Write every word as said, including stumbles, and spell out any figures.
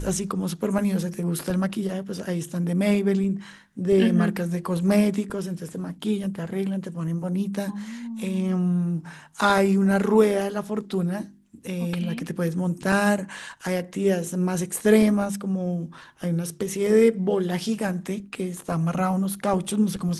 así como súper vanidosa, te gusta el maquillaje, pues ahí están de Maybelline, de Ujú. marcas de cosméticos, entonces te maquillan, te arreglan, te ponen bonita. Oh, Em, Hay una rueda de la fortuna eh, ok. en la que te puedes montar, hay actividades más extremas, como hay una especie de bola gigante que está amarrada a unos cauchos, no sé cómo se